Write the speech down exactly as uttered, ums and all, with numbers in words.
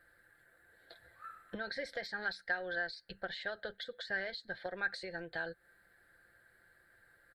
No existeixen les causes i per això tot succeeix de forma accidental.